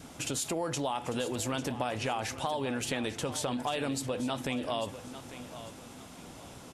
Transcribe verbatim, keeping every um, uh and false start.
A storage locker that was rented by Josh Paul. We understand they took some items, but nothing of